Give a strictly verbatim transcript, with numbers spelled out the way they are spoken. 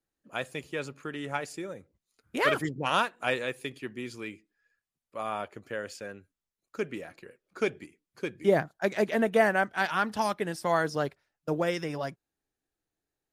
I think he has a pretty high ceiling. Yeah. But if he's not, I, I think your Beasley uh, comparison could be accurate. Could be. Could be. Yeah. I, I, and again, I'm I, I'm talking as far as like the way they like